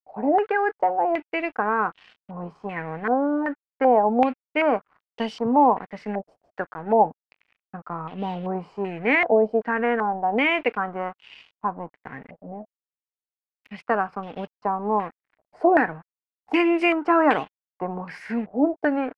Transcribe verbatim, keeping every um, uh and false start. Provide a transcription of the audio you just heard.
これだけおっちゃんがやってるから美味しいんやろうなって思って、私も私の父とかもなんかまあ美味しいね、美味しいタレなんだねって感じで食べてたんですね。そしたらそのおっちゃんもそうやろ、全然ちゃうやろってもうす本当に